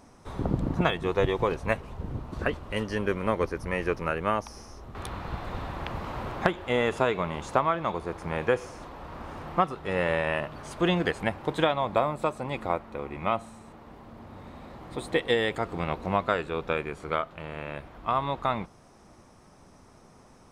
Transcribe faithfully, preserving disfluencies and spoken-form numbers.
かなり状態良好ですね。はい、エンジンルームのご説明以上となります。はい、えー、最後に下回りのご説明です。まず、えー、スプリングですね。こちらのダウンサスに変わっております。そして、えー、各部の細かい状態ですが、えー、アーム関係